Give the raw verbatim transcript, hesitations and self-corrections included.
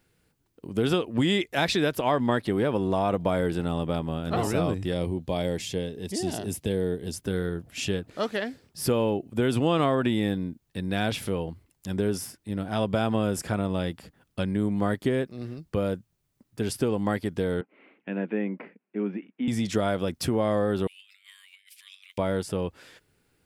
There's a we actually that's our market. We have a lot of buyers in Alabama and oh, the really? South, yeah, who buy our shit. It's yeah. just it's their it's their shit. Okay. So there's one already in, in Nashville, and there's you know Alabama is kind of like a new market, mm-hmm. but there's still a market there, and I think it was an easy drive, like two hours or one hour away for a buyers. So